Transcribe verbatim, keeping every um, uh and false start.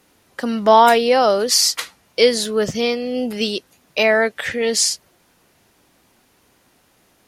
Cambios is within the Aracruz Municipality.